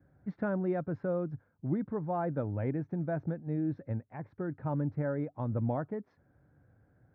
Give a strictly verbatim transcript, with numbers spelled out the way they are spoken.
These timely episodes, we provide the latest investment news and expert commentary on the markets,